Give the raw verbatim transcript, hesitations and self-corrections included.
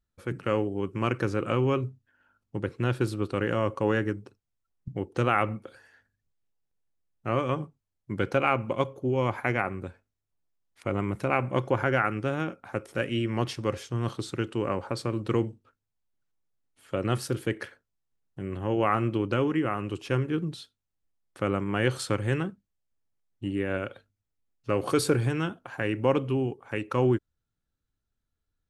فكرة والمركز الأول، وبتنافس بطريقة قوية جدا، وبتلعب. اه اه بتلعب بأقوى حاجة عندها. فلما تلعب بأقوى حاجة عندها هتلاقي ماتش برشلونة خسرته أو حصل دروب. فنفس الفكرة، إن هو عنده دوري وعنده تشامبيونز. فلما يخسر هنا، ي... لو خسر هنا هي برضو هيقوي